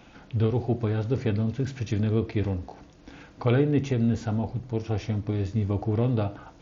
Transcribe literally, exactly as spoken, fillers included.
do ruchu pojazdów jadących z przeciwnego kierunku. Kolejny ciemny samochód porusza się po jezdni wokół ronda,